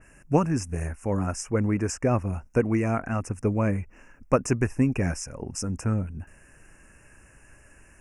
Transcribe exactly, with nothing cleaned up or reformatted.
What is there for us when we discover that we are out of the way, but to bethink ourselves and turn?